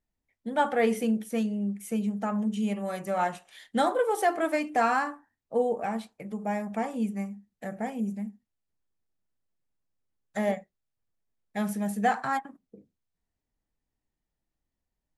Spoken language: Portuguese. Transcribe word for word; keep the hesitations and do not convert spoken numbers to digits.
Não dá para ir sem, sem, sem juntar muito dinheiro antes, eu acho. Não para você aproveitar o. Acho que Dubai é um país, né? É um país, né? É. É uma cidade. Ah,